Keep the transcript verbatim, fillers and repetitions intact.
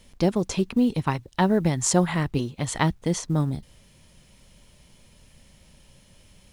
Devil take me if I've ever been so happy as at this moment.